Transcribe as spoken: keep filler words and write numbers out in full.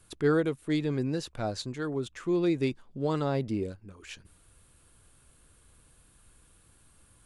Spirit of freedom in this passenger was truly the one-idea notion.